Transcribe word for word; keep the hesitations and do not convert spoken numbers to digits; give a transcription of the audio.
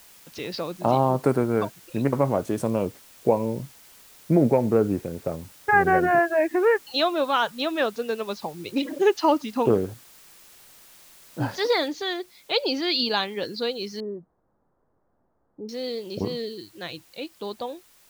接受自己啊，对对对，你没有办法接受那个光目光不在自己身上。对对对对，可是你又没有办法，你又没有真的那么聪明，超级痛苦。对。之前是，哎，你是宜兰人，所以你是，你是你是哪？哎，罗东？